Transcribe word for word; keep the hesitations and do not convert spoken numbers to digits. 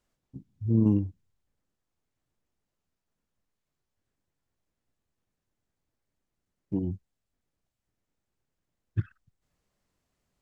हम्म। हम्म।